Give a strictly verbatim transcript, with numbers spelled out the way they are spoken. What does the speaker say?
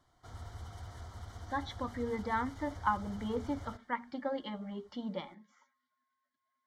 Such popular dances are the basis of practically every tea dance.